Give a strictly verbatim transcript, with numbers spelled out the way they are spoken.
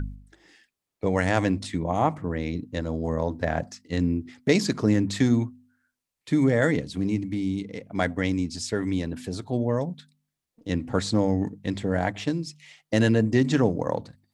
But we're having to operate in a world that in basically in two, two areas. We need to be, my brain needs to serve me in the physical world, in personal interactions, and in a digital world.